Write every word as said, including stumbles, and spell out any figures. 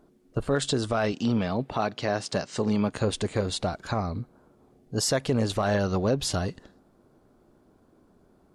The first is via email, podcast at thelema coast to coast dot com. The second is via the website,